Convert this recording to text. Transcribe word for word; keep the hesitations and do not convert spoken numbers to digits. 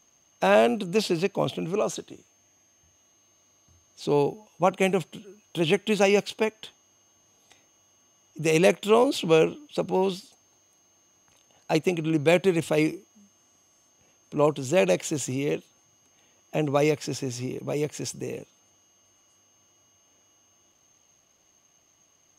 and this is a constant velocity. So what kind of tra trajectories I expect? The electrons were, suppose, I think it will be better if I plot z-axis here and y-axis is here, y-axis there.